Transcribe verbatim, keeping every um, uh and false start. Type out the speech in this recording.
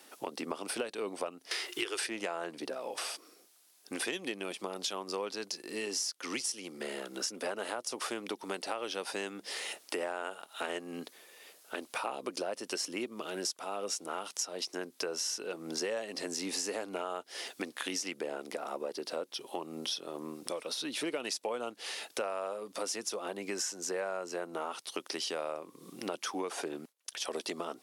Und die machen vielleicht irgendwann ihre Filialen wieder auf. Ein Film, den ihr euch mal anschauen solltet, ist Grizzly Man. Das ist ein Werner Herzog-Film, dokumentarischer Film, der ein, ein Paar begleitet, das Leben eines Paares nachzeichnet, das ähm, sehr intensiv, sehr nah mit Grizzlybären gearbeitet hat. Und ähm, ja, das, ich will gar nicht spoilern, da passiert so einiges, ein sehr, sehr nachdrücklicher Naturfilm. Schaut euch den mal an.